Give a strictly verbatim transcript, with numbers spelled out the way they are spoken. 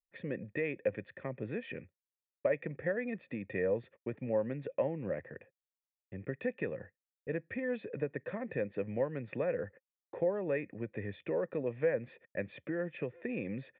approximate date of its composition by comparing its details with Mormon's own record. In particular, it appears that the contents of Mormon's letter correlate with the historical events and spiritual themes